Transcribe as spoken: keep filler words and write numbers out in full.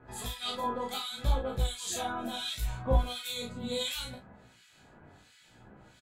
そんなこと考えたってもしゃあないこの道へ